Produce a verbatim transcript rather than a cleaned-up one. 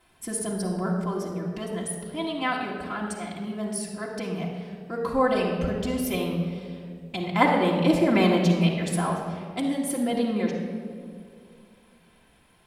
systems and workflows in your business, planning out your content and even scripting it, recording, producing, and editing if you're managing it yourself, and then submitting your